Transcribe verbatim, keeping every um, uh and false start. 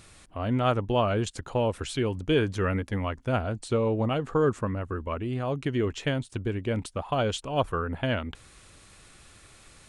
I'm not obliged to call for sealed bids or anything like that, so when I've heard from everybody, I'll give you a chance to bid against the highest offer in hand."